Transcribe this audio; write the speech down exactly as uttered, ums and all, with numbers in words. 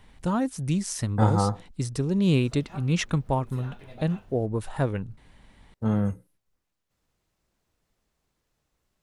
Besides these symbols Uh-huh. is delineated in each compartment an orb of heaven. Mm.